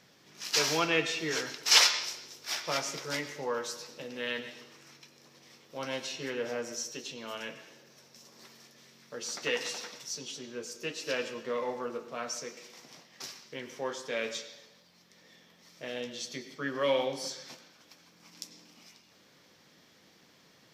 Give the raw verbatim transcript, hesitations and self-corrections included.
You have one edge here, plastic reinforced, and then one edge here that has a stitching on it, or stitched. Essentially the stitched edge will go over the plastic reinforced edge. And just do three rolls.